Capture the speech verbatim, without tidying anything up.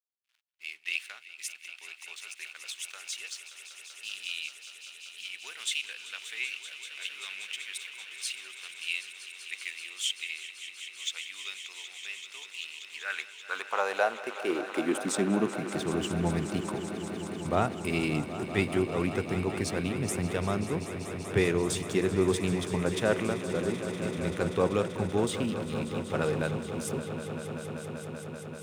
eh, deja este tipo de cosas, deja las sustancias y, y bueno, sí, la, la fe ayuda mucho. Yo estoy convencido también de que Dios eh, nos ayuda en todo momento y, y dale, dale para adelante que, que yo estoy seguro que, que solo es un momentico. Va, eh, ve, yo ahorita tengo que salir, me están llamando, pero si quieres luego seguimos con la charla, dale. Me encantó hablar con vos y, y, y para adelante. ¿Listo?